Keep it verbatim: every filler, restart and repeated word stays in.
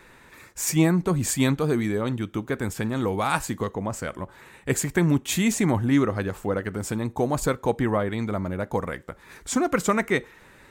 cientos y cientos de videos en YouTube que te enseñan lo básico de cómo hacerlo. Existen muchísimos libros allá afuera que te enseñan cómo hacer copywriting de la manera correcta. Es una persona que